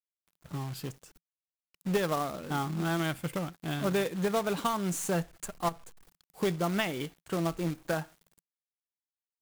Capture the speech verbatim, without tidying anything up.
Ja, shit. Det var... Ja, nej, men jag förstår. Eh. Och det, det var väl hans sätt att skydda mig från att inte